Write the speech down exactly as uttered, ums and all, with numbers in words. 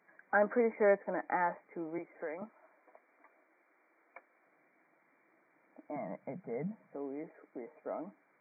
I'm pretty sure it's going to ask to restring. And it did, so we restrung.